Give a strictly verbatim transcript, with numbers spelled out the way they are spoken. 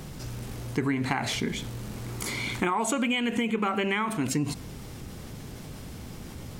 the green pastures. And I also began to think about the announcements. And